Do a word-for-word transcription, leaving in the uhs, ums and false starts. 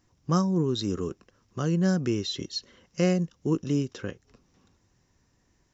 Mount Rosie Road Marina Bay Suites and Woodleigh Track